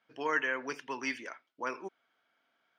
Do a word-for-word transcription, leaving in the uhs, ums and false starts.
border with Bolivia, while